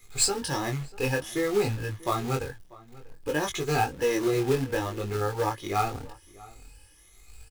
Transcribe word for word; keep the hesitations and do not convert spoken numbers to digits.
For some time they had fair wind and fine weather, but after that they lay windbound under a rocky island.